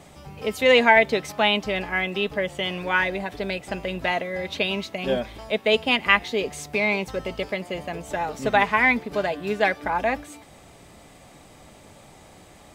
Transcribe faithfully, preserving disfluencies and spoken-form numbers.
It's really hard to explain to an R and D person why we have to make something better or change things yeah. if they can't actually experience what the difference is themselves. Mm-hmm. So by hiring people that use our products,